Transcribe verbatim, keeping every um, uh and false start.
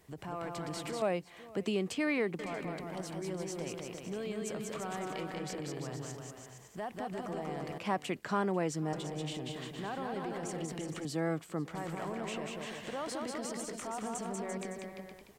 the power to destroy, but the Interior Department has real estate, millions of prime acres in the West. That public land captured Conaway's imagination, not only because it has been preserved from private ownership, but also because it's the province of American